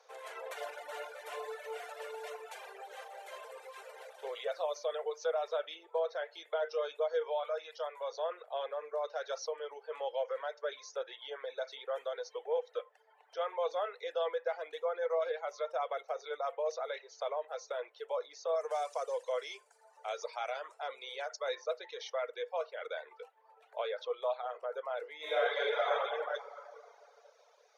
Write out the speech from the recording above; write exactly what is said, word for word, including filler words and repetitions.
تولیت آستان قدس رضوی با تاکید بر جایگاه والای جانبازان آنان را تجسم روح مقاومت و ایستادگی ملت ایران دانست و گفت جانبازان ادامه دهندگان راه حضرت ابوالفضل العباس علیه السلام هستند که با ایثار و فداکاری از حرم، امنیت و عزت کشور دفاع کردند. آیت الله احمد مروی در